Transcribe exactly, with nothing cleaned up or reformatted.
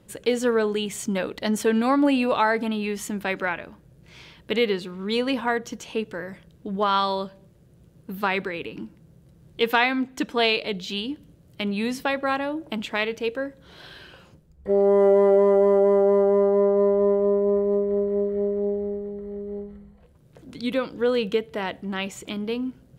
is a release note, and so normally you are going to use some vibrato, but it is really hard to taper while vibrating. If I am to play a G and use vibrato and try to taper, you don't really get that nice ending.